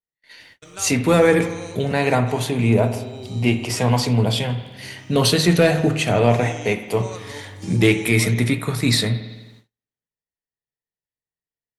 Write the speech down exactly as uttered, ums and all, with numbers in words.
Sí puede haber una gran posibilidad de que sea una simulación. No sé si tú has escuchado al respecto de que científicos dicen